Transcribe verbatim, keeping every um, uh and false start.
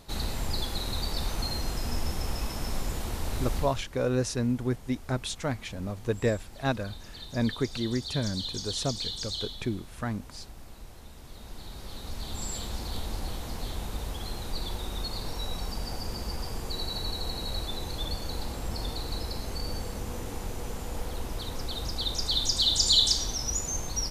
Laploshka listened with the abstraction of the deaf adder, and quickly returned to the subject of the two francs.